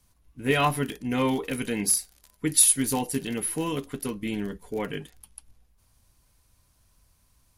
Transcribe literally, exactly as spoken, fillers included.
They offered no evidence, which resulted in a full acquittal being recorded.